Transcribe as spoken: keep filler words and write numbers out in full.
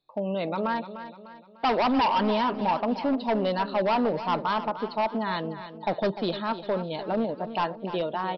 คงเหนื่อยมากๆแต่ว่าหมออันเนี้ยหมอต้องชื่นชมเลยนะคะว่าหนูสามารถรับผิดชอบงานของคนสี่ห้าคนเนี่ยแล้วหนูจัดการคนเดียวได้